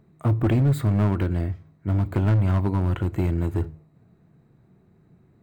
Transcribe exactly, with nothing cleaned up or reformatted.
அப்படின்னு சொன்ன உடனே நமக்கெல்லாம் ஞாபகம் வர்றது என்னது?